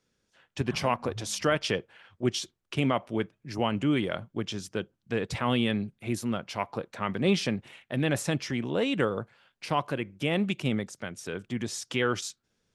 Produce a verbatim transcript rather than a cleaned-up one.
to the chocolate to stretch it, which came up with Gianduja, which is the, the Italian hazelnut chocolate combination. And then a century later, chocolate again became expensive due to scarce